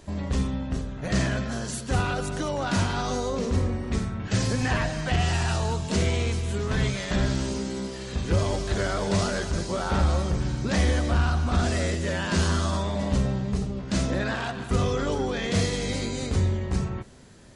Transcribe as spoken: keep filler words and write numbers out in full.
and the stars go out, and that bell keeps ringing. Don't care what it's about, laying my money down, and I float away.